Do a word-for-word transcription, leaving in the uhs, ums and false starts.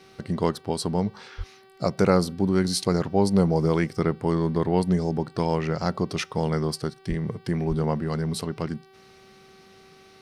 akýmkoľvek spôsobom. A teraz budú existovať rôzne modely, ktoré pôjdu do rôznych hĺbok toho, že ako to školné dostať k tým, tým ľuďom, aby ho nemuseli platiť